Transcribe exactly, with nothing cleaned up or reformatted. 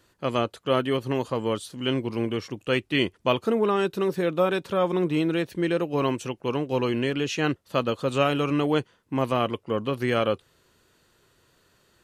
Azatlyk radiosynyň habarçysy bilen gurrundaşlykda aýtdy. Balkan vilayatynyň Serdar etrawynyň din resmileri goramçylyklaryň golaýyna ýerleşýän sadaka jaýlaryna we mazarlyklarda ziyaret